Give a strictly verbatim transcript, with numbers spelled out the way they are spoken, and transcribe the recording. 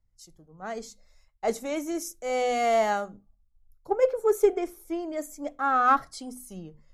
e tudo mais, às vezes, é... como é que você define assim, a arte em si?